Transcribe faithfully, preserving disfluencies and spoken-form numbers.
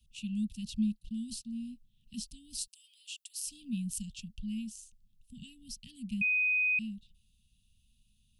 She looked at me closely, as though astonished to see me in such a place, for I was elegant.